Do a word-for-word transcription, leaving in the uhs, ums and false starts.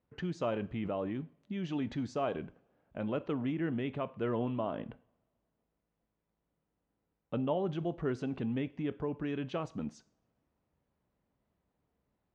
two-sided p-value, usually two-sided, and let the reader make up their own mind. A knowledgeable person can make the appropriate adjustments.